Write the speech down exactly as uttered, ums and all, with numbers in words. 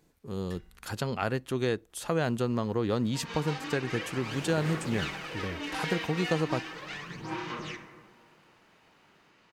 어, 가장 아래쪽에 사회안전망으로 연 이십 퍼센트짜리 대출을 무제한 해주면 네. 다들 거기 가서 받